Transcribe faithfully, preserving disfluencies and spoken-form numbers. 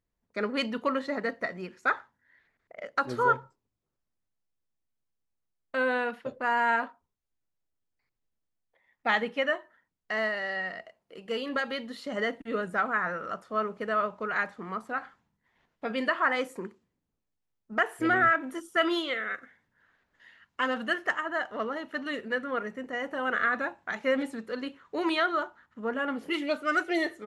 كانوا بيدوا كله شهادات تقدير، صح؟ اطفال. بالظبط. آه ف ف- بعد كده آه جايين بقى بيدوا الشهادات بيوزعوها على الاطفال وكده بقى، وكله قاعد في المسرح، فبيندحوا على اسمي، بسمة جميل. عبد السميع. انا فضلت قاعده والله، فضلوا ينادوا مرتين ثلاثه وانا قاعده. بعد كده ميس بتقول لي قومي يلا، فبقول لها انا مش مش بس انا اسمي نسمة.